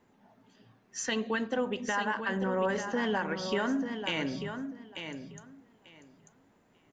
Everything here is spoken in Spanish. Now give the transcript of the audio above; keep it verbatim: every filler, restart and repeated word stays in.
Se encuentra ubicada al noroeste de la región, en